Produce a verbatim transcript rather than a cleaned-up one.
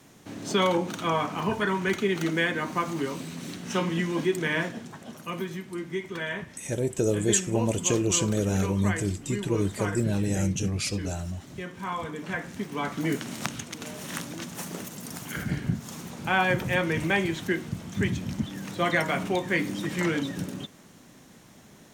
So uh, I hope I don't make any of you mad. I probably will. Some of you will get mad. Others you will get glad. È retta dal vescovo Marcello Semeraro, mentre il titolo del cardinale Angelo Sodano. I am a manuscript preacher, so I got about four pages. If you